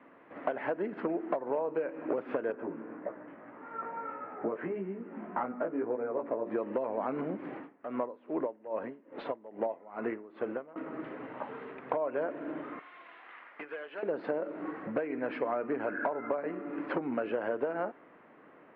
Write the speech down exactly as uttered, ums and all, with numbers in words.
الحديث الرابع والثلاثون وفيه عن أبي هريرة رضي الله عنه أن رسول الله صلى الله عليه وسلم قال: إذا جلس بين شعابها الأربع ثم جهدها